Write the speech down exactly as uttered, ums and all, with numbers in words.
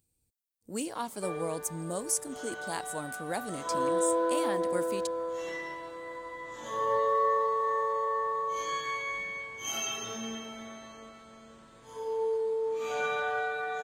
We offer the world's most complete platform for revenue teams, and we're featured.